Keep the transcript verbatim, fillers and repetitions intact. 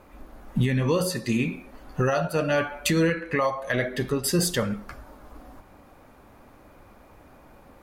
University runs on a turret clock electrical system.